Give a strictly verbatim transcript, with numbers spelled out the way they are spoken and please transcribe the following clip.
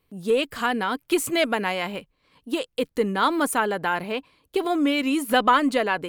یہ کھانا کس نے بنایا ہے؟ یہ اتنا مسالہ دار ہے کہ وہ میری زبان جلا دے۔